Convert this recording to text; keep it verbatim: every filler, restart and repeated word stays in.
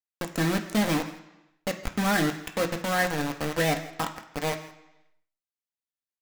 Within the city, it plunged toward the horizon with a red hot glare.